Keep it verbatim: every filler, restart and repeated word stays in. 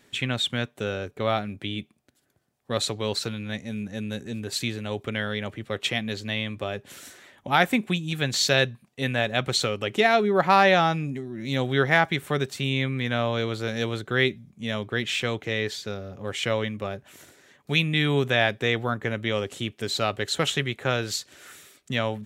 Geno Smith to go out and beat Russell Wilson in the in in the in the season opener. You know, people are chanting his name, but well, I think we even said in that episode, like, yeah, we were high on, you know, we were happy for the team. You know, it was a it was a great, you know, great showcase uh, or showing, but we knew that they weren't going to be able to keep this up, especially because, you know,